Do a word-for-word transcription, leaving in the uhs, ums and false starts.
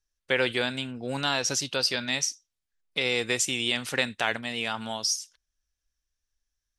pero yo en ninguna de esas situaciones eh, decidí enfrentarme, digamos,